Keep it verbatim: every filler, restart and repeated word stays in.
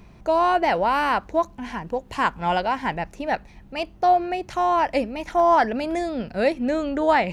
ก็แบบว่าพวกอาหารพวกผักเนาะแล้วก็อาหารแบบที่แบบไม่ต้มไม่ทอดเอ้ยไม่ทอดแล้วไม่นึ่งเอ้ยนึ่งด้วย